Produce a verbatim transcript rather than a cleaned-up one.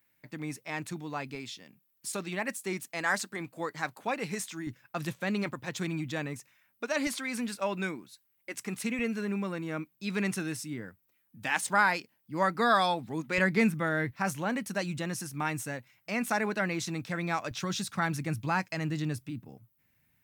and tubal ligation. So the United States and our Supreme Court have quite a history of defending and perpetuating eugenics, but that history isn't just old news. It's continued into the new millennium, even into this year. That's right, your girl, Ruth Bader Ginsburg, has lended to that eugenicist mindset and sided with our nation in carrying out atrocious crimes against Black and Indigenous people.